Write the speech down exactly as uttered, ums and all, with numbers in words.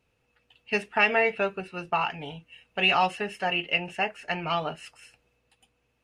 His primary focus was botany, but he also studied insects and molluscs.